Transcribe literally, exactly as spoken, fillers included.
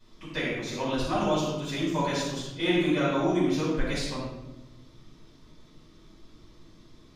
tegevusi, olles mäluasutus ja infokeskus, eelkõige aga uurimis- ja õppekeskkond.